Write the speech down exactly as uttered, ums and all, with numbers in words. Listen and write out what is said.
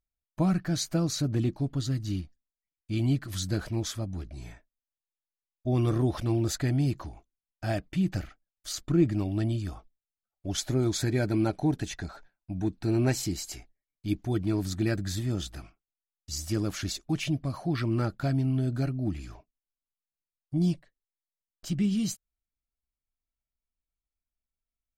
Парк остался далеко позади, и Ник вздохнул свободнее. Он рухнул на скамейку, а Питер вспрыгнул на нее, устроился рядом на корточках, будто на насесте, и поднял взгляд к звездам, сделавшись очень похожим на каменную горгулью. «Ник, тебе есть